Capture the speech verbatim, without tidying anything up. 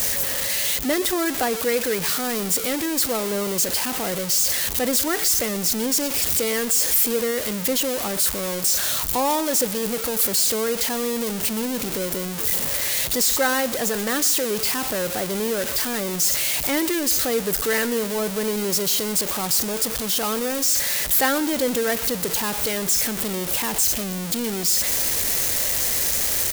Mentored by Gregory Hines, Andrew is well known as a tap artist, but his work spans music, dance, theater, and visual arts worlds, all as a vehicle for storytelling and community building. Described as a masterly tapper by the New York Times, Andrew has played with Grammy Award-winning musicians across multiple genres, founded and directed the tap dance company Cat's Paying Dues,